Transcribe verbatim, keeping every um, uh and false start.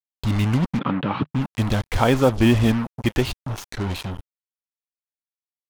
die Minutenandachten in der Kaiser-Wilhelm-Gedächtniskirche.